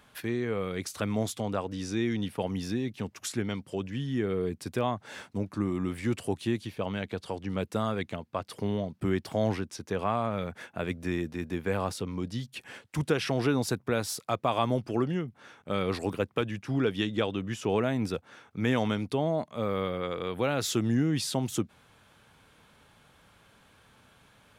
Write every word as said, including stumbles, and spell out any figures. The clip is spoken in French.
faits euh, extrêmement standardisés, uniformisés, qui ont tous les mêmes produits, euh, et cetera. Donc le, le vieux troquet qui fermait à quatre heures du matin avec un patron un peu étrange, et cetera, euh, avec des, des, des verres à somme modique. Tout a changé dans cette place, apparemment pour le mieux. Euh, je regrette pas du tout la vieille gare de bus Eurolines, mais en même temps, euh, voilà, ce mieux, il semble se